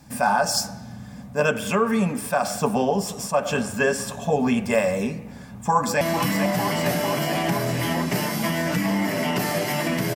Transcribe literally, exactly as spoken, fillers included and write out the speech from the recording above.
confess that observing festivals such as this holy day, for example, for example, for example